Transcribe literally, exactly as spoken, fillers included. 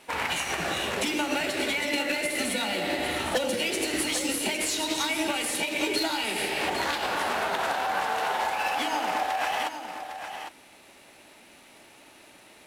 wie man möchte gerne der Beste sein und richtet sich in Sex schon ein bei Second Life.